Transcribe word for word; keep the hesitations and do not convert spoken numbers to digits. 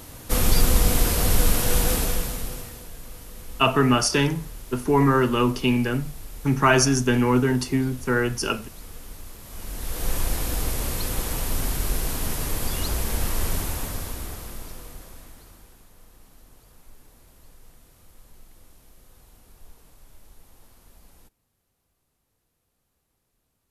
Upper Mustang, the former Low Kingdom, comprises the northern two-thirds of the